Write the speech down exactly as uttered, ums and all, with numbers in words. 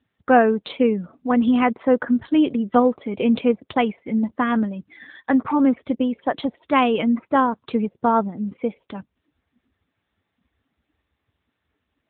go, too, when he had so completely vaulted into his place in the family, and promised to be such a stay and staff to his father and sister.